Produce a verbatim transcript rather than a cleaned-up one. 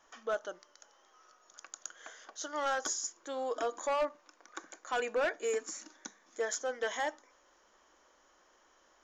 button. So now let's do a core caliber. It's just on the head.